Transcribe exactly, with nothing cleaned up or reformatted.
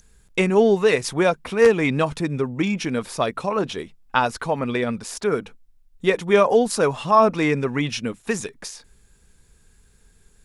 In all this, we are clearly not in the region of psychology, as commonly understood, yet we are also hardly in the region of physics.